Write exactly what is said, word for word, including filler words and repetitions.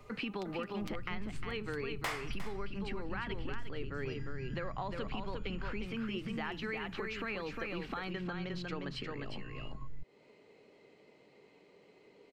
People working to end slavery, people working to eradicate slavery. There were also people increasing the exaggerated portrayals that we find in the minstrel material.